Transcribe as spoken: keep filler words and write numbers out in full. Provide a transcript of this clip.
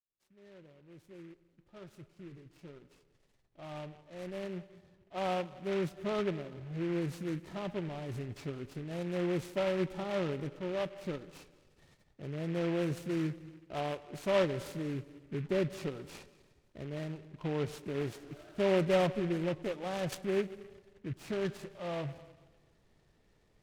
Smyrna was a persecuted church. Um, and then uh, there was Pergamum, who was the compromising church. And then there was Thyatira, the corrupt church. And then there was the uh, Sardis, the, the dead church. And then, of course, there's Philadelphia we looked at last week, the church of